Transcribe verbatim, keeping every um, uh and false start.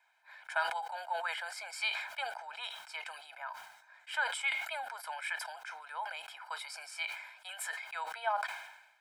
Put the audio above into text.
传播公共卫生信息，并鼓励接种疫苗。社区并不总是从主流媒体获取信息，因此有必要